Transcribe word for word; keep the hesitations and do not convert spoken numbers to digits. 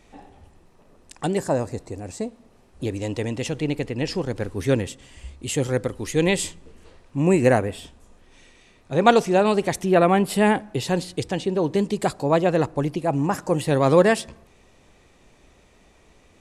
han dejado de gestionarse y evidentemente eso tiene que tener sus repercusiones, y sus repercusiones muy graves. Además, los ciudadanos de Castilla-La Mancha están siendo auténticas cobayas de las políticas más conservadoras